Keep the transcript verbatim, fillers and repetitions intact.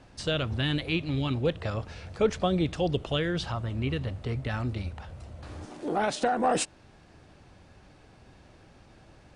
Set of then eight and one Whitko, Coach Bunge told the players how they needed to dig down deep. Last time I